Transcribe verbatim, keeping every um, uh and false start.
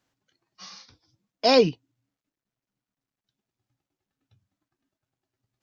¡Ey!